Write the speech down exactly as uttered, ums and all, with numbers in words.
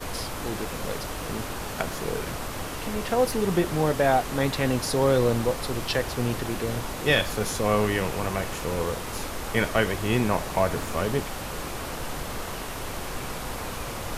all different ways. Mm, absolutely. Can you tell us a little bit more about maintaining soil and what sort of checks we need to be doing? Yeah, so soil, you want to make sure it's, you know, over here, not hydrophobic.